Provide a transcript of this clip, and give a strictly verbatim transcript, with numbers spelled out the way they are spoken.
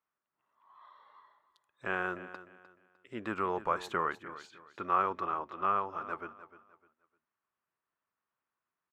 And he did it all by storages. Denial, denial, denial. I never